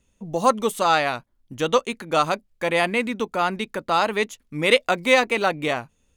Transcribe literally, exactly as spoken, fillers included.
ਬਹੁਤ ਗੁੱਸਾ ਆਇਆ ਜਦੋਂ ਇੱਕ ਗਾਹਕ ਕਰਿਆਨੇ ਦੀ ਦੁਕਾਨ ਦੀ ਕਤਾਰ ਵਿੱਚ ਮੇਰੇ ਅੱਗੇ ਆ ਕੇ ਲੱਗ ਗਿਆ।